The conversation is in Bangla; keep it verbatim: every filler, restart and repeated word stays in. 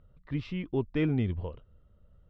কৃষি ও তেল নির্ভর।